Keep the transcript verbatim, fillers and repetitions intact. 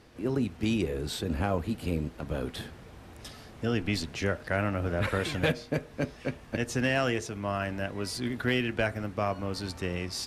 Illy B is and how he came about. Illy B's a jerk. I don't know who that person is. It's an alias of mine that was created back in the Bob Moses days.